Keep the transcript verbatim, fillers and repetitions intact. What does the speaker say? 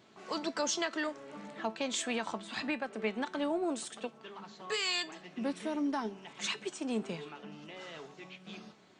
ودوكا واش ناكلو؟ هاو كاين شويه خبز وحبيبه بيض نقليهم ونسكتوا. بيض بيض في رمضان؟ واش حبيتيني ندير؟